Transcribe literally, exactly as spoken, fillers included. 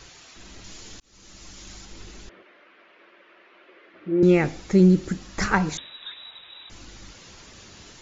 Нет, ты не пытаешься.